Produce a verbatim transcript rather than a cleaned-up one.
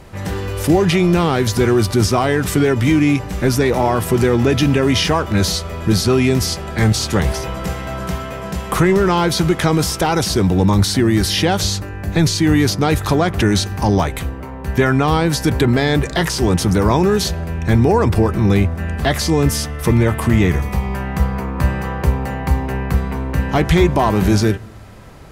Forging knives that are as desired for their beauty as they are for their legendary sharpness, resilience, and strength. Kramer knives have become a status symbol among serious chefs and serious knife collectors alike. They're knives that demand excellence of their owners, and more importantly, excellence from their creator. I paid Bob a visit